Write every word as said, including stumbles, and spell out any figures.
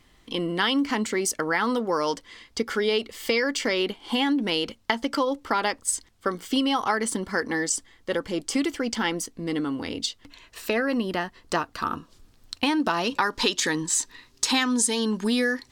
in nine countries around the world to create fair trade, handmade, ethical products from female artisan partners that are paid two to three times minimum wage. fair anita dot com. And by our patrons, Tam Zane Weir,